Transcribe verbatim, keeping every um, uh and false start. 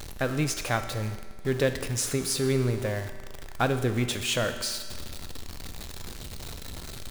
At least, Captain, your dead can sleep serenely there, out of the reach of sharks.